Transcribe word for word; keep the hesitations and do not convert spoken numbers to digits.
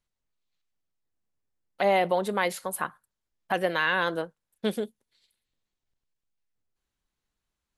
É bom demais descansar. Fazer nada.